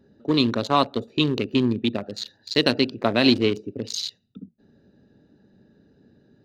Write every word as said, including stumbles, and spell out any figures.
kuninga saatust hinge kinni pidades, seda tegi ka väliseesti press.